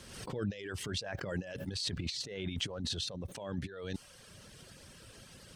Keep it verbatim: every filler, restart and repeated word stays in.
coordinator for Zach Arnett, Mississippi State. He joins us on the Farm Bureau.